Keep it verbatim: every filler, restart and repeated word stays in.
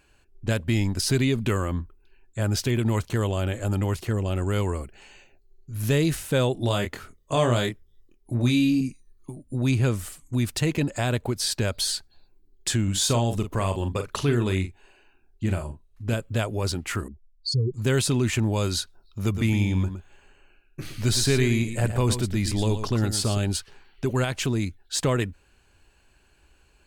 that being the city of Durham and the state of North Carolina and the North Carolina Railroad. They felt like, all right, we we have we've taken adequate steps to solve the problem, but clearly, you know, that that wasn't true. So their solution was the beam. The, the city, city had posted, posted these low clearance signs that were actually started